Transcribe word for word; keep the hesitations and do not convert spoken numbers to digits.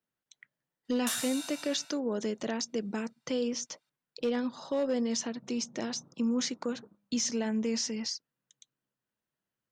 La gente que estuvo detrás de Bad Taste eran jóvenes artistas y músicos islandeses.